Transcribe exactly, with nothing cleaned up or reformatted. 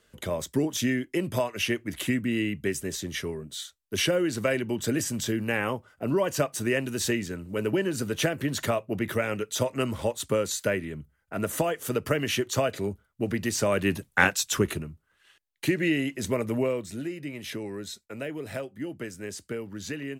Podcast brought to you in partnership with Q B E Business Insurance. The show is available to listen to now and right up to the end of the season, when the winners of the Champions Cup will be crowned at Tottenham Hotspur Stadium and the fight for the Premiership title will be decided at Twickenham. Q B E is one of the world's leading insurers, and they will help your business build resilient